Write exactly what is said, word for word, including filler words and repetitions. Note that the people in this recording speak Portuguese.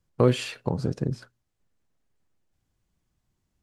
Oxe, com certeza.